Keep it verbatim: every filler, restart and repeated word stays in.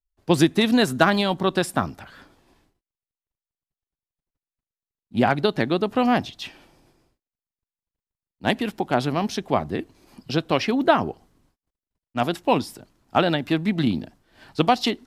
Pozytywne zdanie o protestantach. Jak do tego doprowadzić? Najpierw pokażę wam przykłady, że to się udało. Nawet w Polsce, ale najpierw biblijne. Zobaczcie,